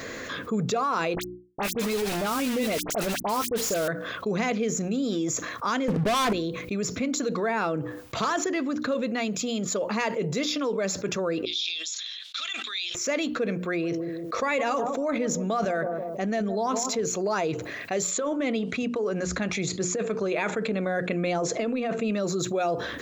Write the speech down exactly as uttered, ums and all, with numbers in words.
who died after nearly nine minutes of an officer who had his knees on his body. He was pinned to the ground, positive with COVID nineteen, so had additional respiratory issues, couldn't breathe, said he couldn't breathe, cried out for his mother, and then lost his life. As so many people in this country, specifically African-American males, and we have females as well,